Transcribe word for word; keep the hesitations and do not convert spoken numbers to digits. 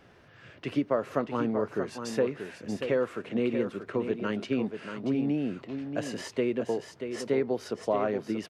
To keep our frontline workers safe and care for Canadians with COVID nineteen, we need a sustainable, stable supply of these